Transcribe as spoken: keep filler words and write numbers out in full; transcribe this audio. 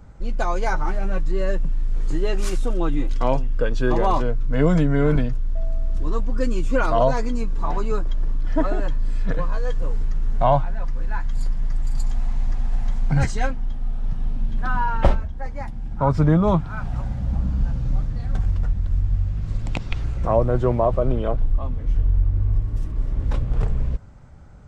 你导一下航，让他直接直接给你送过去。好，感谢感谢，没问题没问题。我都不跟你去了，我再给你跑过去，我我还得走，好，还得回来。那行，那再见，保持联络。啊，好，保持联络。好，那就麻烦你哦。啊，没事。